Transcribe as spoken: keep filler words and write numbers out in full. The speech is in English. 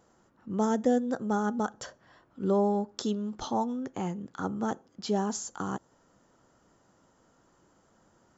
Mardan Mamat Low Kim Pong and Ahmad Jais are